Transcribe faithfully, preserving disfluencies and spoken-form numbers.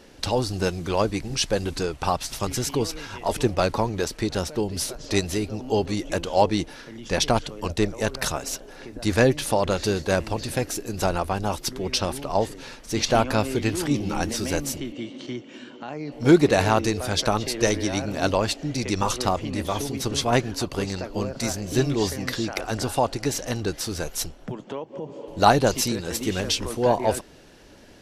Tausenden Gläubigen spendete Papst Franziskus auf dem Balkon des Petersdoms den Segen Urbi et Orbi, der Stadt und dem Erdkreis. Die Welt forderte der Pontifex in seiner Weihnachtsbotschaft auf, sich stärker für den Frieden einzusetzen. Möge der Herr den Verstand derjenigen erleuchten, die die Macht haben, die Waffen zum Schweigen zu bringen und diesen sinnlosen Krieg ein sofortiges Ende zu setzen. Leider ziehen es die Menschen vor, auf